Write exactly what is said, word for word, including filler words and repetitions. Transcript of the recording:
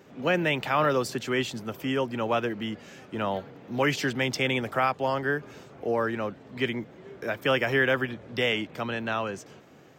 When they encounter those situations in the field, you know, whether it be, you know, moisture is maintaining in the crop longer or, you know, getting, I feel like I hear it every day coming in now is